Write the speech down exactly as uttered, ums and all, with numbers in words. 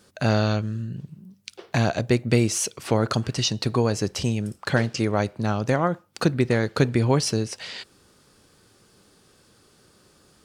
um, a, a big base for competition to go as a team currently right now. There are, could be, there could be horses,